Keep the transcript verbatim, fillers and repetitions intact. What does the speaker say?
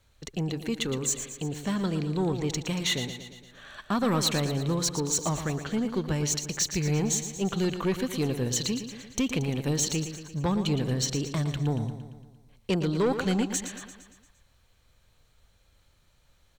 individuals in family law litigation. Other Australian law schools offering clinical-based experience include Griffith University, Deakin University, Bond University and more. In the law clinics,